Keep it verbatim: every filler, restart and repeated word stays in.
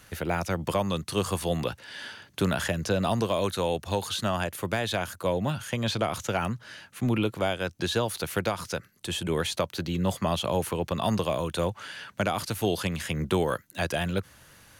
Even later brandend teruggevonden. Toen agenten een andere auto op hoge snelheid voorbij zagen komen, gingen ze erachteraan. Vermoedelijk waren het dezelfde verdachten. Tussendoor stapte die nogmaals over op een andere auto, maar de achtervolging ging door. Uiteindelijk